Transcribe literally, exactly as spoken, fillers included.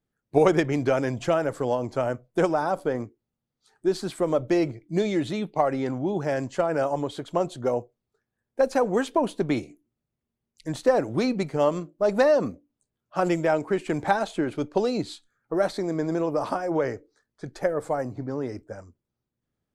Boy, they've been done in China for a long time. They're laughing. This is from a big New Year's Eve party in Wuhan, China, almost six months ago. That's how we're supposed to be. Instead, we become like them, hunting down Christian pastors with police, arresting them in the middle of the highway to terrify and humiliate them.